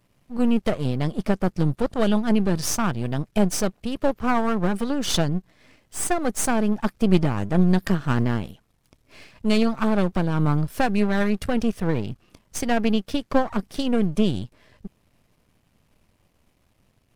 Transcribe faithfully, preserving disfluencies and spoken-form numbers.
Gunitain ang ikatatlumput walong anibersaryo ng EDSA People Power Revolution sa matsaring aktibidad ang nakahanay. Ngayong araw pa lamang, February twenty-third, sinabi ni Kiko Aquino D.